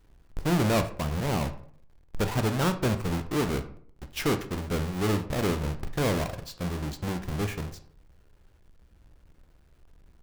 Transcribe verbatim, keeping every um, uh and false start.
clean enough by now, but had it not been for the order, the church would have been little better than paralyzed under these new conditions.